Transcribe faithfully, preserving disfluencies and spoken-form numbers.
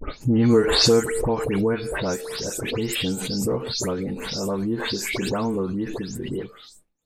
Numerous third-party websites, applications, and browser plugins allow users to download YouTube videos.